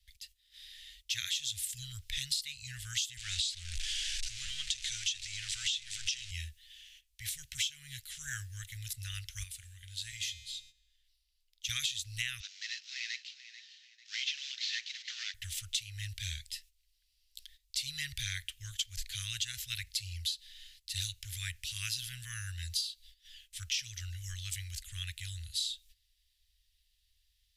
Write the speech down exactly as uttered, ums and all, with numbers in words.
Josh is a former Penn State University wrestler who went on to coach at the University of Virginia before pursuing a career working with nonprofit organizations. Josh is now the Mid-Atlantic Regional Executive Director for Team Impact. Team Impact works with college athletic teams to help provide positive environments for children who are living with chronic illness.